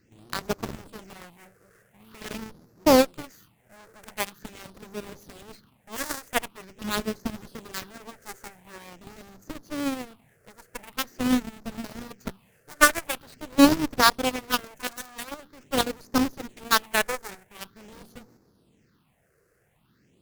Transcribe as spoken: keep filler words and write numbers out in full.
as eu cometi na época, poucas organizações de eleições, ou essa coisa que nós estamos vestibular na organização no sentido, essas publicações na internet, e várias outras que vêm entrar provavelmente amanhã, que os períodos estão sendo finalizados agora pela polícia.